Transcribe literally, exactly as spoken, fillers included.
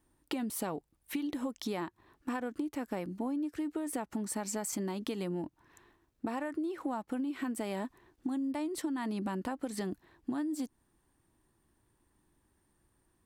गेम्सआव field हकीया भारतनि थाखाय बयनिख्रुइबो जाफुंसार जासिननाय गेलेमु। भारतनि हौवाफोरनि हानजाया मोनदाइन सनानि बान्थाफोरजों मोन